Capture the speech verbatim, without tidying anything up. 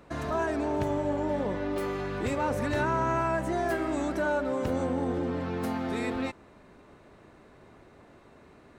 Пойму и во взгляде утону.